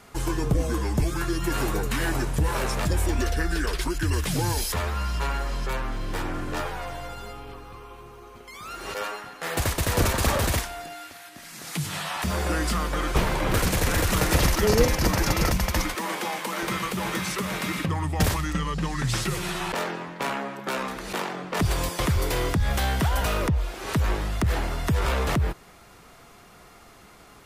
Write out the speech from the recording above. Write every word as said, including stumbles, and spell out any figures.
Full of moving, don't know me, they look at my being the clouds. Cup full of Henny, I drink and I drown. Daytime, better come correct. Daytime, if it don't involve money, then I don't accept.